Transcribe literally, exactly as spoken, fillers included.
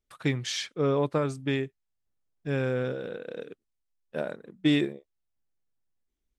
fıkıymış. E, o tarz bir e, yani bir